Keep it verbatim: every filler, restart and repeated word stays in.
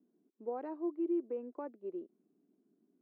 ᱵᱚᱨᱟᱦᱚᱜᱤᱨᱤ ᱵᱷᱮᱝᱠᱚᱴ ᱜᱤᱨᱤ